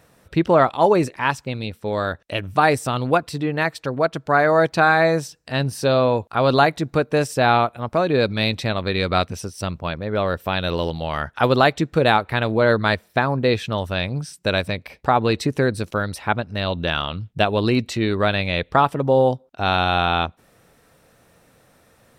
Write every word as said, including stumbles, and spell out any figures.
People are always asking me for advice on what to do next or what to prioritize. And so I would like to put this out, and I'll probably do a main channel video about this at some point. Maybe I'll refine it a little more. I would like to put out kind of what are my foundational things that I think probably two thirds of firms haven't nailed down that will lead to running a profitable, uh,